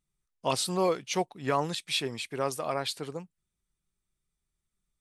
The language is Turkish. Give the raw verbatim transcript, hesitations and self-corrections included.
Aslında o çok yanlış bir şeymiş. Biraz da araştırdım.